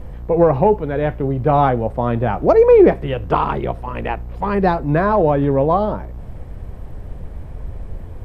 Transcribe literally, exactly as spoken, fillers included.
But we're hoping that after we die, we'll find out. What do you mean after you die, you'll find out? Find out now while you're alive.